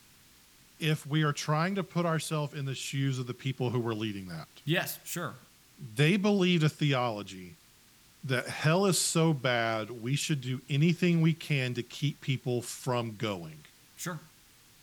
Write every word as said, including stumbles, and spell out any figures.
if we are trying to put ourselves in the shoes of the people who were leading that. Yes, sure. They believed a theology that hell is so bad, we should do anything we can to keep people from going. Sure.